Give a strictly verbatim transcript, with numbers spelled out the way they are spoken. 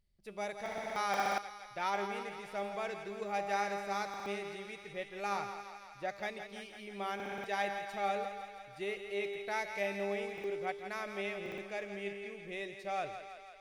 Darwin दिसंबर दू हजार सात मे जीवित भेटलाह, जखन कि ई मानल जाइत छल जे एकटा कैनोइंग दुर्घटनामे हुनकर मृत्यु भेल छल।